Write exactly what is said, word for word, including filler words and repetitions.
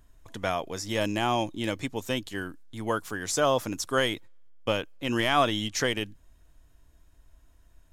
talked about was, yeah, now, you know, people think you're you work for yourself and it's great, but in reality, you traded